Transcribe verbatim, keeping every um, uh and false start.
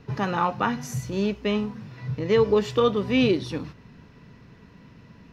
no canal, participem, entendeu? Gostou do vídeo?